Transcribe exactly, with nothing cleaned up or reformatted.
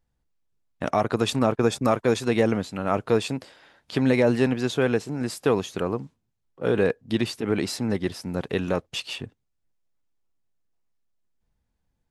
Yani arkadaşın da arkadaşın da arkadaşı da gelmesin. Hani arkadaşın kimle geleceğini bize söylesin, liste oluşturalım. Öyle girişte böyle isimle girsinler elli altmış kişi.